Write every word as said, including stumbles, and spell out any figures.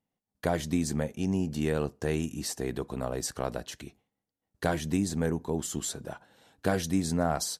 Každý sme iný diel tej istej dokonalej skladačky. Každý sme rukou suseda. Každý z nás